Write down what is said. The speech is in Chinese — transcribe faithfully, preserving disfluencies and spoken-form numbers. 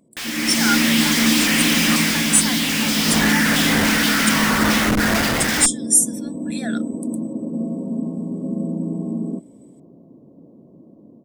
是四分五裂了。